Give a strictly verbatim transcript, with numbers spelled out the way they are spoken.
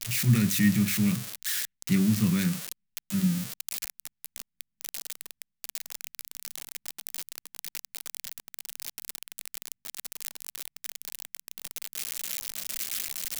输了其实就输了，也无所谓了。嗯。